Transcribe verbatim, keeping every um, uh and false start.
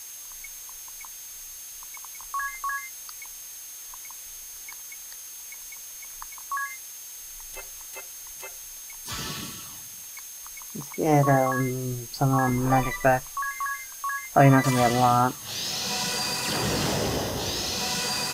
Let's get um, some of my magic back. Probably not gonna be a lot.